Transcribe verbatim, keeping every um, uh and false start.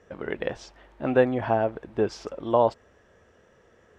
whatever it is. And then you have this last